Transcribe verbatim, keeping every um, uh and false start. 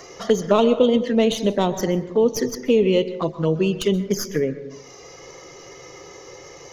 offers valuable information about an important period of Norwegian history.